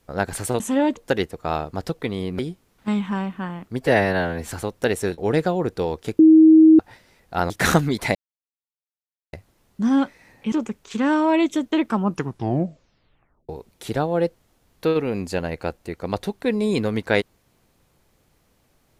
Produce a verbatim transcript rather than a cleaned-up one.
なんか誘っそれは、たりとか、まあ、特にはいはいはい。みたいなのに誘ったりする。俺がおると結構、あの、いかんみたいな、え、ちょっと嫌われちゃってるかもってこと？な、嫌われとるんじゃないかっていうか、まあ、特に飲み会